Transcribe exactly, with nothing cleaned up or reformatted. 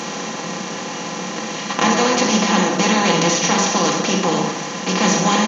I'm going to become bitter and distrustful of people, because one